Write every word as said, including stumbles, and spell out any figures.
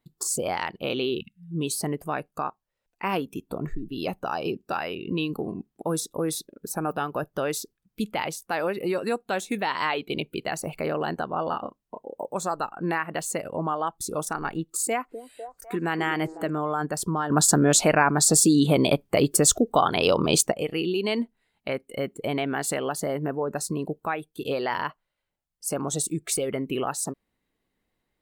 itseään, eli missä nyt vaikka äitit on hyviä tai, tai niin kuin olisi, olisi, sanotaanko, että olisi, pitäisi, tai olisi, jotta olisi hyvä äiti, niin pitäisi ehkä jollain tavalla osata nähdä se oma lapsi osana itseä. Kyllä mä näen, että me ollaan tässä maailmassa myös heräämässä siihen, että itse asiassa kukaan ei ole meistä erillinen, että et enemmän sellaiseen, että me voitaisiin niin kuin kaikki elää semmoisessa ykseyden tilassa.